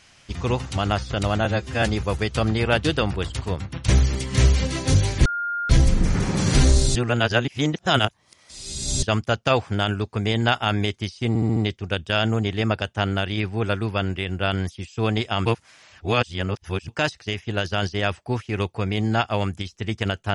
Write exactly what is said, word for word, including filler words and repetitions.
Ikruh manasan wanadakan iba betom ni radio Don Bosco. Zulana zalifin tana. Samtatau nan lukumena am metisin ni tudajano ni lema Katanarivo laluvan renran sisoni ambo. Was yanot vozukas kse filazanze avko hirokomena awam district na